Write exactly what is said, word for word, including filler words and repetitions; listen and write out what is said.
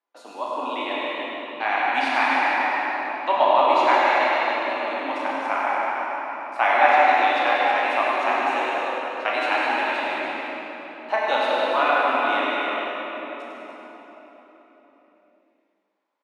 สมมติว่าคุณเรียนอ่าวิชาต้องบอกว่าวิชาเนี่ยมีทั้งหมดสามสายสายแรกคือวิชาสายที่สองคือสายที่สี่สายที่สามคือวิชาถ้าเกิดสมมติว่าคุณเรียน